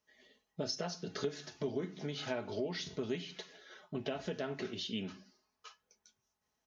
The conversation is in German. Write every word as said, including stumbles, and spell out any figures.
Was das betrifft, beruhigt mich Herr Groschs Bericht, und dafür danke ich ihm.